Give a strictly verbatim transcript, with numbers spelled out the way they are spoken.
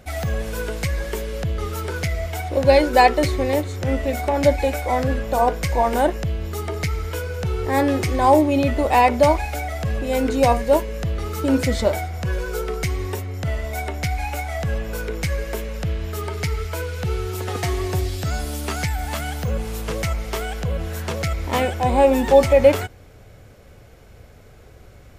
So guys, that is finished, and click on the tick on the top corner, and now we need to add the P N G of the kingfisher. I, I have imported it.